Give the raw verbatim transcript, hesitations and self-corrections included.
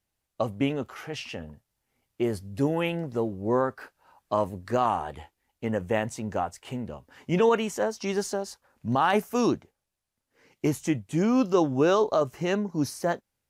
of being a Christian is doing the work of God in advancing God's kingdom. You know what he says? Jesus says, my food is to do the will of him who sent